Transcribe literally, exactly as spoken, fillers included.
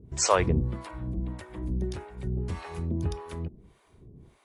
Zeugen